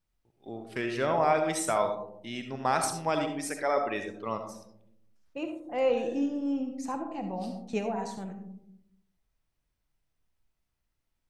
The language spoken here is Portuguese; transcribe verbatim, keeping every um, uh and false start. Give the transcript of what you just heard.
O feijão, água e sal. E no máximo uma linguiça calabresa. Pronto. E, ei, e sabe o que é bom? Que eu acho uma